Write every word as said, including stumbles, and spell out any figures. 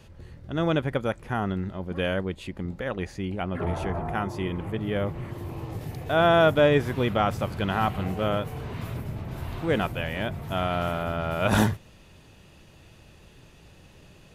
And then when I pick up that cannon over there, which you can barely see, I'm not really sure if you can see it in the video, uh, basically bad stuff's gonna happen, but we're not there yet. Uh...